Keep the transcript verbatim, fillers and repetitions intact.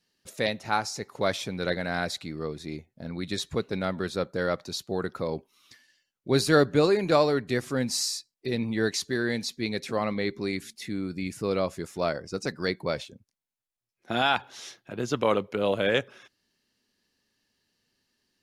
Fantastic question that I'm going to ask you, Rosie. And we just put the numbers up there, up to Sportico. Was there a billion dollar difference in your experience being a Toronto Maple Leaf to the Philadelphia Flyers? That's a great question. Ah, that is about a bill, hey?